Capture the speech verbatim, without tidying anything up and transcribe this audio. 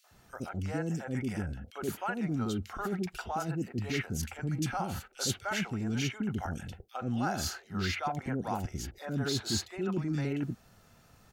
again and again, but finding those perfect closet additions can be tough, especially in the shoe department, unless you're shopping at Rothy's and they're sustainably made